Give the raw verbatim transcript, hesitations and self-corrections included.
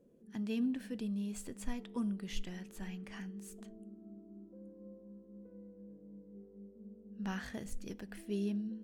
an dem du für die nächste Zeit ungestört sein kannst. Mache es dir bequem